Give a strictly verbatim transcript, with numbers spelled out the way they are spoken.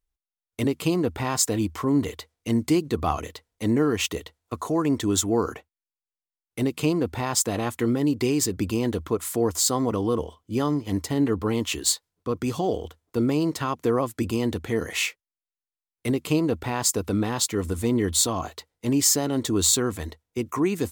And it came to pass that he pruned it, and digged about it, and nourished it, according to his word. And it came to pass that after many days it began to put forth somewhat a little, young and tender branches, but behold, the main top thereof began to perish. And it came to pass that the master of the vineyard saw it, and he said unto his servant, It grieveth